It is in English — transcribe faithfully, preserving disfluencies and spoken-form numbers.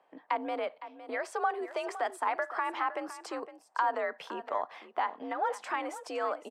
Admit it, you're someone who thinks that cybercrime happens to other people, that no one's trying to steal